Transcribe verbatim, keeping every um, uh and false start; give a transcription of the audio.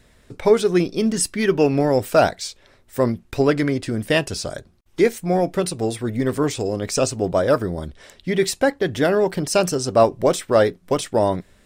supposedly indisputable moral facts, from polygamy to infanticide. If moral principles were universal and accessible by everyone, you'd expect a general consensus about what's right, what's wrong,